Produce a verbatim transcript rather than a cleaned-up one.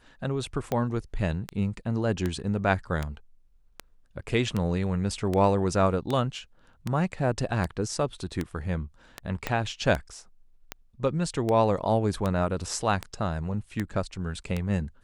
and was performed with pen, ink, and ledgers in the background. Occasionally, when Mister Waller was out at lunch, Mike had to act as substitute for him and cash checks. But Mister Waller always went out at a slack time when few customers came in,